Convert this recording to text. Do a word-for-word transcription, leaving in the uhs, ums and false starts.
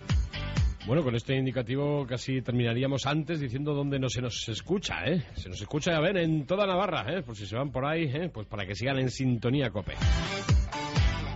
Bueno, con este indicativo casi terminaríamos antes diciendo dónde no se nos escucha, ¿eh? Se nos escucha, a ver, en toda Navarra, ¿eh? Por si se van por ahí, ¿eh? Pues para que sigan en sintonía COPE.